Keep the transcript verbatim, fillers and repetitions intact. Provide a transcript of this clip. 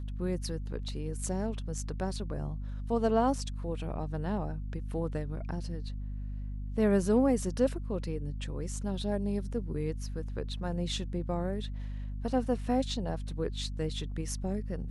words with which he assailed Mister Butterwell for the last quarter of an hour before they were uttered. There is always a difficulty in the choice, not only of the words with which money should be borrowed, but of the fashion after which they should be spoken.